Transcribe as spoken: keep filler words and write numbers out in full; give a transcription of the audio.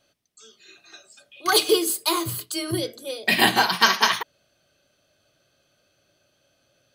What is F doing it?